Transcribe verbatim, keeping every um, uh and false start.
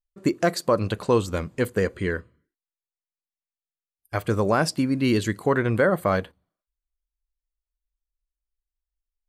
Click the X button to close them if they appear. After the last D V D is recorded and verified,